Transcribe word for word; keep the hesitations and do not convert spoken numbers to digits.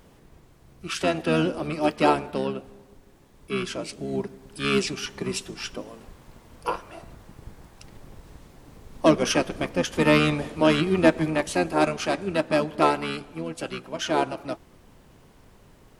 Istentől, a mi atyánktól, és az Úr Jézus Krisztustól. Ámen. Hallgassátok meg, testvéreim, mai ünnepünknek, Szentháromság ünnepe utáni nyolcadik vasárnapnak